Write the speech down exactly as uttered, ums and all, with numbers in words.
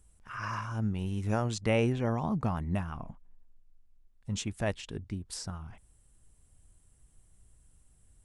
Ah, me, those days are all gone now. And she fetched a deep sigh.